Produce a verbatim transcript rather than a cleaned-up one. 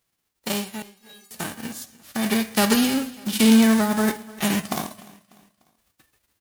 They had three sons, Frederick W., Junior Robert, and Paul.